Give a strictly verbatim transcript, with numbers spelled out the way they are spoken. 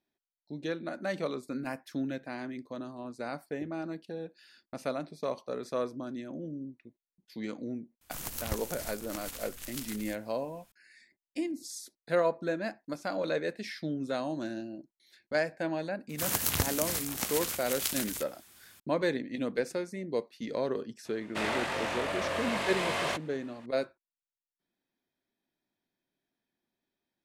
گوگل نه, نه که حالا نتونه تامین کنه ها، ضعف به این معنا که مثلا تو ساختار سازمانی اون تو توی اون در واقع عظمت از انجینیرها این پرابلمه مثلا اولویت شانزدهمه و احتمالاً اینا الان ریسورس براش نمیذارن. ما بریم اینو بسازیم با پی آر و ایکس و ایگری بزرگش کنیم بریم بفروشیم به اینا و